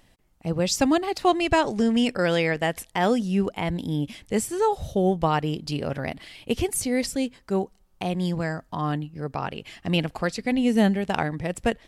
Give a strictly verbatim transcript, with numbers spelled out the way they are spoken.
I wish someone had told me about Lume earlier. That's L U M E. This is a whole body deodorant. It can seriously go anywhere on your body. I mean, of course, you're going to use it under the armpits, but